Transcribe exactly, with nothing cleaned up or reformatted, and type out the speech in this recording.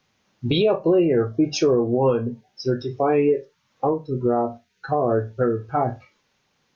Be A Player features one certified autograph card per pack.